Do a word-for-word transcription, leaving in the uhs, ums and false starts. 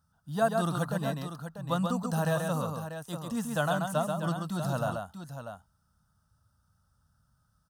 या दुर्घटनेत बंदूकधाऱ्यासह एकतीस जणांचा मृत्यू झाला.